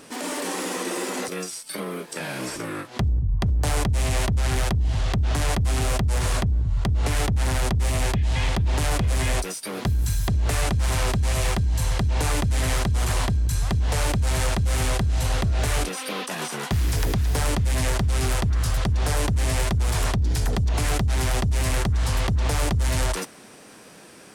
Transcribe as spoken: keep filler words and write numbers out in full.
Disco dancer. Disco. Disco dancer.